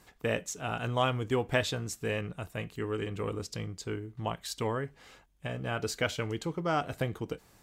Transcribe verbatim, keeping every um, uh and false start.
that's uh, in line with your passions, then I think you'll really enjoy listening to Mike's story. And our discussion, we talk about a thing called the